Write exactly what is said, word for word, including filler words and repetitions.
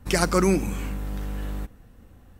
क्या करूं?